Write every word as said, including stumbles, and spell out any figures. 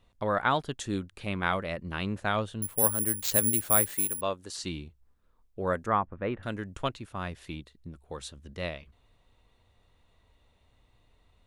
Our altitude came out at nine thousand four hundred seventy-five feet above the sea, or a drop of eight hundred twenty-five feet in the course of the day.